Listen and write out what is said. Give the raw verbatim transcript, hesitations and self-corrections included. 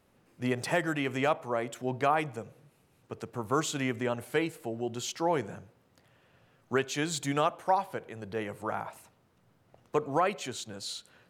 The integrity of the upright will guide them, but the perversity of the unfaithful will destroy them. Riches do not profit in the day of wrath, but righteousness